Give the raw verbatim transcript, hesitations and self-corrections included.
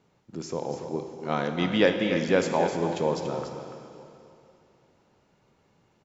The sort of work. Uh, maybe I think it's just household chores lah.